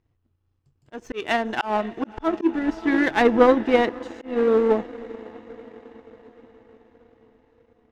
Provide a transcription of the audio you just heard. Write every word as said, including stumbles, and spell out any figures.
Let's see, and um, with Punky Brewster, I will get to